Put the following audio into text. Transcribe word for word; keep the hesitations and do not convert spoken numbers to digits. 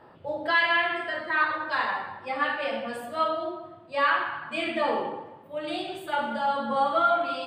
उकारांत तथा उकारांत, यहाँ पे ह्रस्व उ या दीर्घ उ। पुल्लिंग शब्द बव में